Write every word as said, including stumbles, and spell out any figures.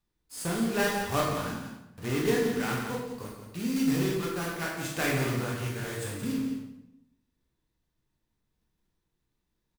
सनब्ल्याक हरमा radian ब्रान्डको कति धेरै प्रकारका स्टाइलहरू राखिएका रहेछन् नि।